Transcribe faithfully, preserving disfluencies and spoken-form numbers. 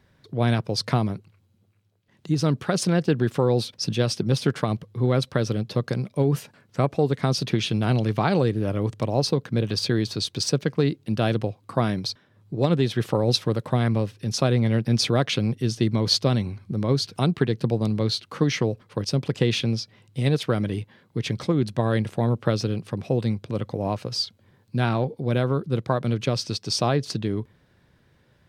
Wineapple's comment. These unprecedented referrals suggest that Mister Trump, who as president took an oath to uphold the Constitution, not only violated that oath, but also committed a series of specifically indictable crimes. One of these referrals for the crime of inciting an insurrection is the most stunning, the most unpredictable, and most crucial for its implications and its remedy, which includes barring the former president from holding political office. Now, whatever the Department of Justice decides to do,